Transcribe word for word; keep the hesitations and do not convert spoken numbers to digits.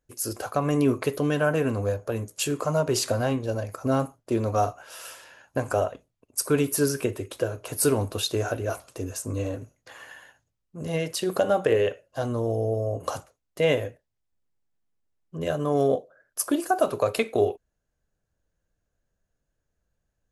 率高めに受け止められるのがやっぱり中華鍋しかないんじゃないかなっていうのが、なんか作り続けてきた結論としてやはりあってですね。で、中華鍋、あのー買って、で、あのー作り方とか結構